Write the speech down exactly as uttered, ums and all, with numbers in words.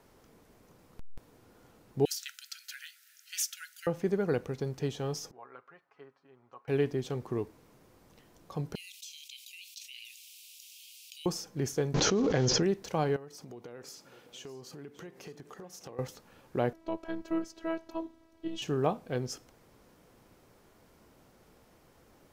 Most importantly, historical feedback representations were replicated in the validation group. Compared to the current trial, both recent two and three trials models shows replicated clusters like the Pentarous Stratum, Insula, and